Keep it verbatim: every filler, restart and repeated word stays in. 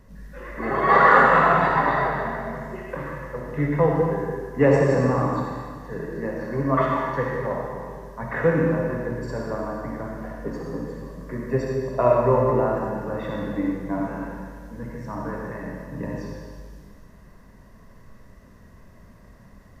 Do you cold with it? Yes, it's a mask. Yes, you wouldn't like to take it off. I couldn't, I did it so long, I think I'm, it's, it's just uh, raw blood and flesh underneath. Now, uh, you make it sound very pain. Yes.